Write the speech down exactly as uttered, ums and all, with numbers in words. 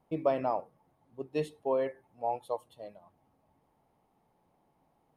by now, Buddhist poet monks of China.